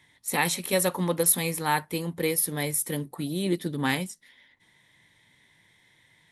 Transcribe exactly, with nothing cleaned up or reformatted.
Você acha que as acomodações lá têm um preço mais tranquilo e tudo mais?